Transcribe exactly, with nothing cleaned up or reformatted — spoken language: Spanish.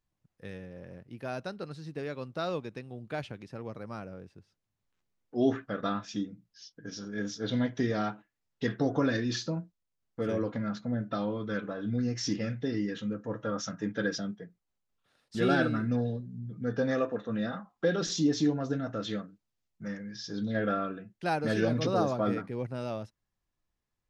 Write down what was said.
Eh, y cada tanto, no sé si te había contado que tengo un kayak y salgo a remar a veces. Uf, ¿verdad? Sí, es, es, es una actividad que poco la he visto, pero Sí. lo que me has comentado de verdad es muy exigente y es un deporte bastante interesante. Yo la verdad Sí, no, no he tenido la oportunidad, pero sí he sido más de natación. Me- Es, es muy agradable. claro, Me sí, me ayuda mucho por la acordaba que, espalda. que vos nadabas.